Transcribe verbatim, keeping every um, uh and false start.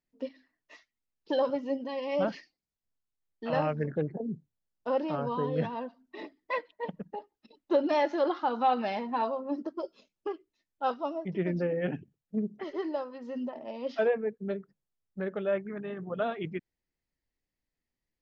Love is in the हाँ। Air. हाँ love. बिल्कुल सही। अरे हाँ वाह सही है। यार। तुमने ऐसे बोला हवा में, हवा में तो हवा में तो इट इज इन द कुछ भी। Air. Love is in the air. अरे मेरे मेरे मेरे को लगा कि मैंने बोला इट इज